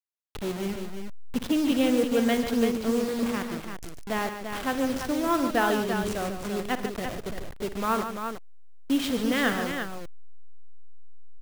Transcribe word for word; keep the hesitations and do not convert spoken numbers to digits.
The king began with lamenting his own unhappiness, that, having so long valued himself on the epithet of the monarch, he should now